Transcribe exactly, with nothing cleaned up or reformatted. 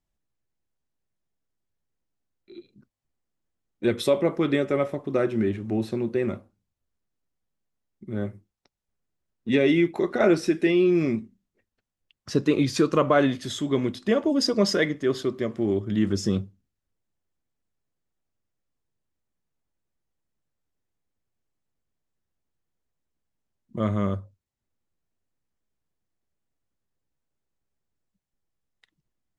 É só para poder entrar na faculdade mesmo. Bolsa não tem, não. É. E aí, co- cara, você tem. Você tem. E seu trabalho ele te suga muito tempo ou você consegue ter o seu tempo livre assim? Aham.